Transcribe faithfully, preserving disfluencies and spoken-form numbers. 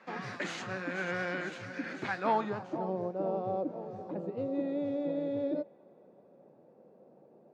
عشقت پناه جانم از این